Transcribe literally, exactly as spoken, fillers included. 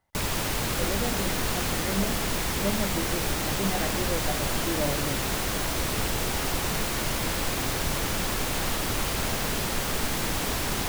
Eleberriak eskatzen denez, denak ditu zati negatibo eta positibo horiek.